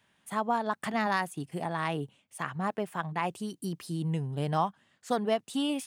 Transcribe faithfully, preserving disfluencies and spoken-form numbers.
ทราบว่าลัคนาราศีคืออะไรสามารถไปฟังได้ที่ อี พี หนึ่งเลยเนาะส่วนเว็บที่